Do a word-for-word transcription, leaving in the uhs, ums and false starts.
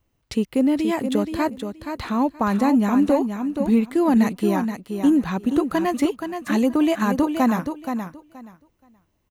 ᱴᱷᱤᱠᱟᱹᱱᱟ ᱨᱮᱭᱟᱜ ᱡᱚᱛᱷᱟᱛ ᱴᱷᱟᱶ ᱯᱟᱸᱡᱟ ᱧᱟᱢ ᱫᱚ ᱵᱷᱤᱲᱠᱟᱹᱣ ᱟᱱᱟᱜ ᱜᱮᱭᱟ ᱾ ᱤᱧ ᱵᱷᱟᱹᱵᱤᱛᱚᱜ ᱠᱟᱱᱟ ᱡᱮ ᱟᱞᱮ ᱫᱚᱞᱮ ᱟᱫᱚᱜ ᱠᱟᱱᱟ ᱾